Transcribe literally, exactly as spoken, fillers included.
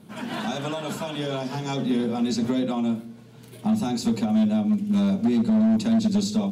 I have a lot of fun here. I hang out here, and it's a great honour. And thanks for coming. Um, uh, we ain't got no intention to stop.